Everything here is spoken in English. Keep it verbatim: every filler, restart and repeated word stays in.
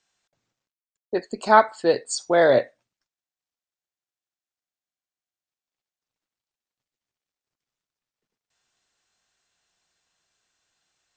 If the cap fits, wear it.